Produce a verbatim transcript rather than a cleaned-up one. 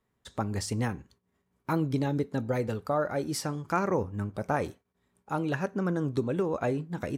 Sa Pangasinan, ang ginamit na bridal car ay isang karo ng patay. Ang lahat naman ng dumalo ay nakaitim.